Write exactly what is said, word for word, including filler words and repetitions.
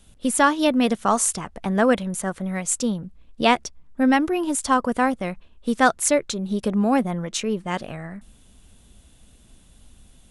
He saw he had made a false step and lowered himself in her esteem, yet, remembering his talk with Arthur, he felt certain he could more than retrieve that error.